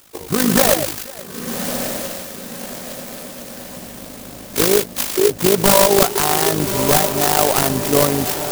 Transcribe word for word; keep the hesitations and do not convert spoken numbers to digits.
It's Gibbo, and right now I'm joined